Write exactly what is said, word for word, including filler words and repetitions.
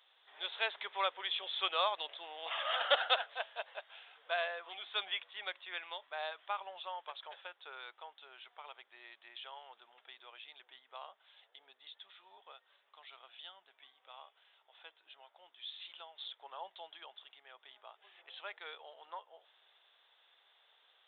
Ne serait-ce que pour la pollution sonore dont on... bah, dont nous sommes victimes actuellement. Bah, parlons-en, parce qu'en fait, euh, quand euh, je parle avec des, des gens de mon pays d'origine, les Pays-Bas, ils me disent toujours, euh, quand je reviens des Pays-Bas, en fait, je me rends compte du silence qu'on a entendu, entre guillemets, aux Pays-Bas. Et c'est vrai qu'on... On, on,